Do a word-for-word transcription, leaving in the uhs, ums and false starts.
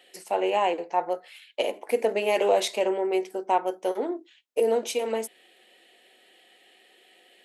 Eu falei, ah, eu tava... É, porque também era, eu acho que era um momento que eu tava tão... Eu não tinha mais